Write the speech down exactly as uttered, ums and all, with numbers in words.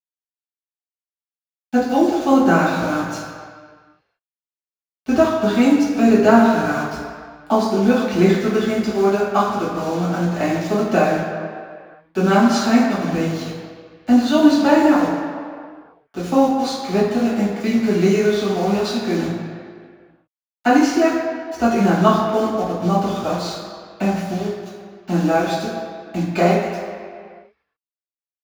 Het wonder van de dageraad. De dag begint bij de dageraad, als de lucht lichter begint te worden achter de bomen aan het eind van de tuin. De maan schijnt nog een beetje en de zon is bijna op. De vogels kwetteren en kwinkeleren zo mooi als ze kunnen. Alicia staat in haar nachtpon op het natte gras en voelt en luistert en kijkt